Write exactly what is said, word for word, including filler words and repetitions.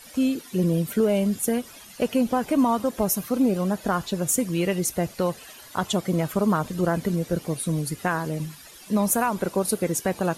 le mie influenze e che in qualche modo possa fornire una traccia da seguire rispetto a ciò che mi ha formato durante il mio percorso musicale. Non sarà un percorso che rispetta la